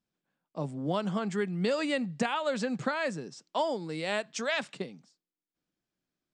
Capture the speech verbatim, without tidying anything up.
of one hundred million dollars in prizes only at DraftKings.